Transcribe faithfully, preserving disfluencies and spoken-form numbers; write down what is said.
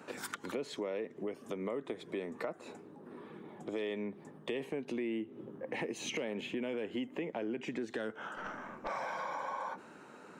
this way with the motors being cut, then definitely, it's strange, you know the heat thing, I literally just go